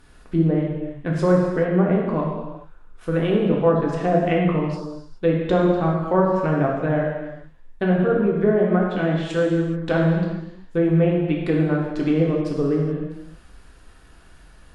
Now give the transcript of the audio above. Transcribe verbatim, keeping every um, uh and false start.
be lame, and so I sprained my ankle. For the angel horses have ankles. They don't talk horse slang up there. And it hurt me very much, and I assure you, Diamond, though you mayn't be good enough to be able to believe it.